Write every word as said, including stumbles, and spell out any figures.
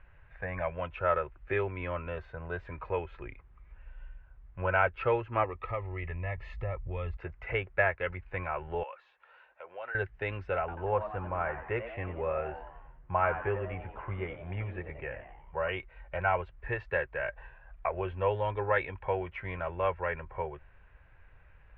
thing, I want y'all to feel me on this and listen closely. When I chose my recovery, the next step was to take back everything I lost. And one of the things that I lost in my addiction was my ability to create music again, right? And I was pissed at that. I was no longer writing poetry, and I love writing poetry.